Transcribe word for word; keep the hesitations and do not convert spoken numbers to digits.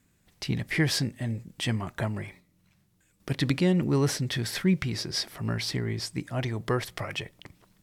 Tina Pearson and Jim Montgomery. But to begin, we'll listen to three pieces from her series, The Audio Birth Project.